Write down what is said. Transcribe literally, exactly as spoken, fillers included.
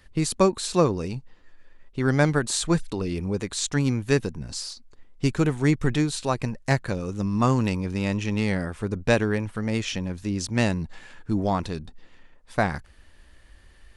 He spoke slowly. He remembered swiftly and with extreme vividness. He could have reproduced like an echo the moaning of the engineer for the better information of these men who wanted fact.